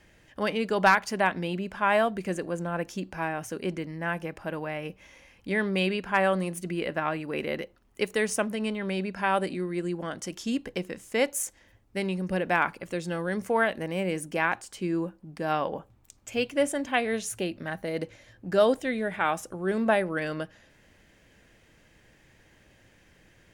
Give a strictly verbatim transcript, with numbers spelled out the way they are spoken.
I want you to go back to that maybe pile because it was not a keep pile, so it did not get put away. Your maybe pile needs to be evaluated. If there's something in your maybe pile that you really want to keep, if it fits, then you can put it back. If there's no room for it, then it is got to go. Take this entire escape method, go through your house room by room,